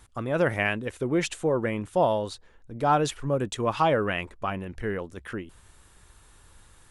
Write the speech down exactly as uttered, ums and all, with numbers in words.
On the other hand, if the wished-for rain falls, the god is promoted to a higher rank by an imperial decree.